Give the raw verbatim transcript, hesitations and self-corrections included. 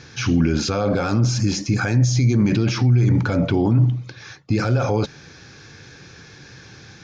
Schule Sargans ist die einzige Mittelschule im Kanton, die alle Aus